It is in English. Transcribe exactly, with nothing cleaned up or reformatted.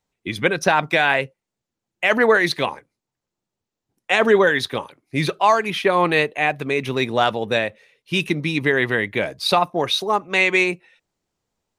He's been a top guy everywhere he's gone. Everywhere he's gone. He's already shown it at the major league level that he can be very, very good. Sophomore slump, maybe.